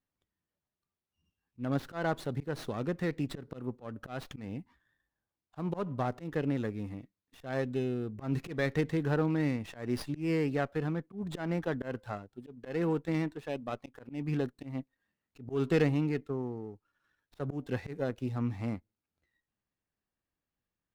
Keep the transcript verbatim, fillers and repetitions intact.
नमस्कार, आप सभी का स्वागत है टीचर पर्व पॉडकास्ट में। हम बहुत बातें करने लगे हैं, शायद बंध के बैठे थे घरों में, शायद इसलिए, या फिर हमें टूट जाने का डर था। तो जब डरे होते हैं तो शायद बातें करने भी लगते हैं कि बोलते रहेंगे तो सबूत रहेगा कि हम हैं।